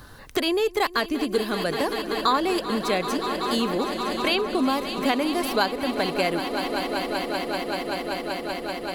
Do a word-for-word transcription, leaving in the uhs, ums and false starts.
త్రినేత్ర అతిథి గృహం వద్ద ఆలయ ఇన్ఛార్జి ఈవో ప్రేమ్ కుమార్ ఘనంగా స్వాగతం పలికారు.